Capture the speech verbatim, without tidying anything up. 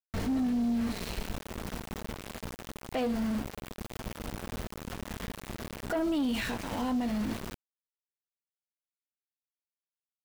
อืมเป็นก็มีค่ะแต่ว่ามัน